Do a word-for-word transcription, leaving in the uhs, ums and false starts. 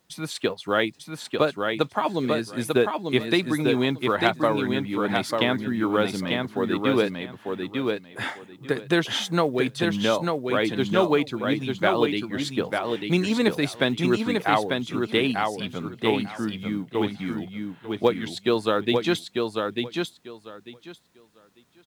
to the skills, right? To the skills, but right? The problem but, is, is the that problem if is, they bring you in for a half hour interview and they scan through your resume before they do it, before they do it, there's just no way to know, right? There's no way to really validate your skills. I mean, even if they spend two or three hours, two or three hours, even going through you, with you, what your skills are, they just skills are, they just skills are, they just skills are, they just.